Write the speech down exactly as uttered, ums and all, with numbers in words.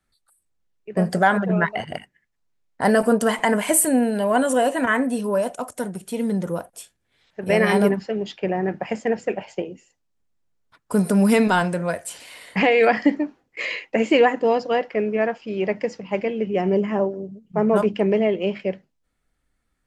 ايه ده، كنت انت شاطرة بعمل مع... والله. انا كنت بح... انا بحس ان وانا صغيره كان عندي هوايات اكتر بكتير من دلوقتي. صدقني يعني عندي انا نفس المشكلة، انا بحس نفس الاحساس. كنت مهمه عن دلوقتي. ايوه. تحسي الواحد وهو صغير كان بيعرف يركز في الحاجة اللي بيعملها وفاهمة بالظبط. وبيكملها للآخر.